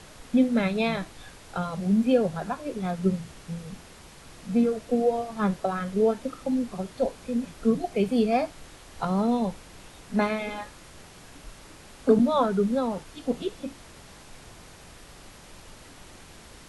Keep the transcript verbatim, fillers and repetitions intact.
Nhưng mà nha, ờ, bún riêu ở ngoài Bắc ấy là dùng ừ, riêu cua hoàn toàn luôn, chứ không có trộn thêm bất cứ một cái gì hết. Ồ, mà đúng rồi, đúng rồi, chỉ một ít thịt.